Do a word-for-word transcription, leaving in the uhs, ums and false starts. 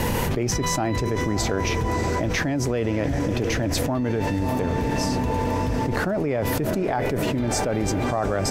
basic scientific research and translating it into transformative new therapies. We currently have fifty active human studies in progress